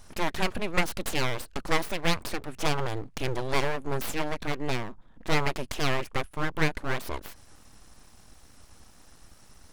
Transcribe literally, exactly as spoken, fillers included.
Through a company of musketeers, a closely ranked troop of gentlemen, came the litter of Monsieur le Cardinal, drawn like a carriage by four black horses.